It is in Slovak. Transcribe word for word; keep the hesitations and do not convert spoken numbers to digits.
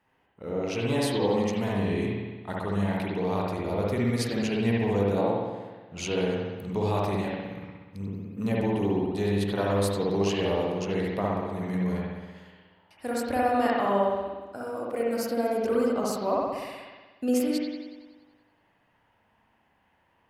že nie sú o nič menej ako nejaký bohatý, ale tým myslím, že nepovedal, že bohatí ne, nebudú deliť kráľovstvo Božie, alebo že ich Pán Boh nemiluje. Rozprávame o uprednostňovaní druhých osôb. Myslíš,